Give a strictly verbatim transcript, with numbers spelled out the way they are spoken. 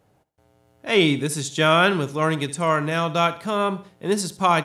Hey, this is John with learning guitar now dot com, and this is podcast